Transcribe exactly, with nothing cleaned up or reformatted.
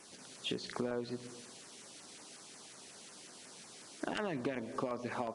Just close it. I'm not gonna close the whole